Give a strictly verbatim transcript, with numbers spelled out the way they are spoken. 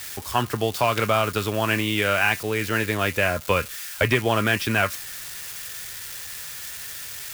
comfortable talking about it, doesn't want any uh, accolades or anything like that. But I did want to mention that